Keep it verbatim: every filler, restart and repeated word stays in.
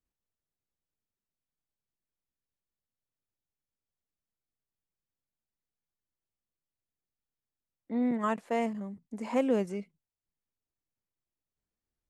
امم عارفاها، دي حلوة دي.